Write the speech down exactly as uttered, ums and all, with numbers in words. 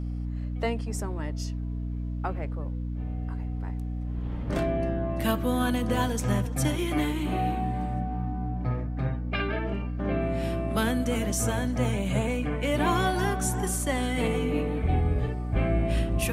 Thank you so much. Okay, cool. Okay, bye. Couple hundred dollars left to your name. Monday to Sunday, hey, it all looks the same.